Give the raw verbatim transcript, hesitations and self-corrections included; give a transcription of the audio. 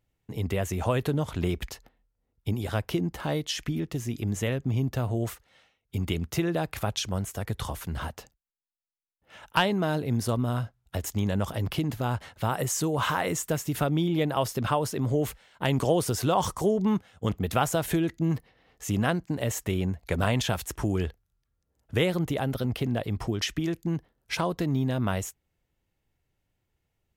in der sie heute noch lebt. In ihrer Kindheit spielte sie im selben Hinterhof, in dem Tilda Quatschmonster getroffen hat. Einmal im Sommer, als Nina noch ein Kind war, war es so heiß, dass die Familien aus dem Haus im Hof ein großes Loch gruben und mit Wasser füllten. Sie nannten es den Gemeinschaftspool. Während die anderen Kinder im Pool spielten, schaute Nina meist